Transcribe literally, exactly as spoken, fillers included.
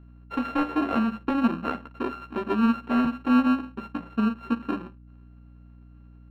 Der Vorteil eines Binnenmarktes für Dienstleistungen ist das viel zu tun.